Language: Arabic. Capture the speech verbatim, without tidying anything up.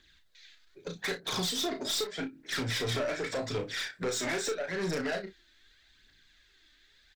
خصوصا خصوصا في, في, في, في اخر فتره. بس بحس الاغاني زمان